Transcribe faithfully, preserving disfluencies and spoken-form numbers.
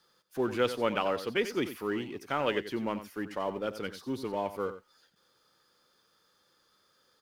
for just one dollar. So basically free. It's kind of like a two-month free trial, but that's an exclusive offer.